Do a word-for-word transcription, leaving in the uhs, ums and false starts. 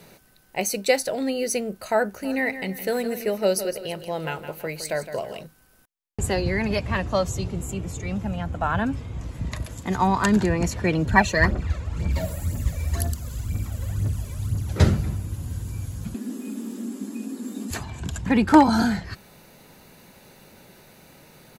I suggest only using carb cleaner and filling the fuel hose with ample amount before you start blowing. So you're gonna get kind of close so you can see the stream coming out the bottom. And all I'm doing is creating pressure. Pretty cool.